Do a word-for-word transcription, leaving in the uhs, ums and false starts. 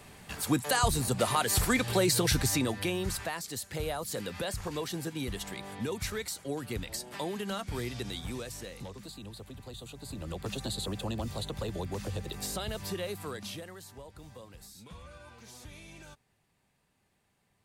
With thousands of the hottest free-to-play social casino games, fastest payouts, and the best promotions in the industry. No tricks or gimmicks. Owned and operated in the U S A. Moto Casino is a free-to-play social casino. No purchase necessary. twenty-one plus to play. Void where prohibited. Sign up today for a generous welcome bonus.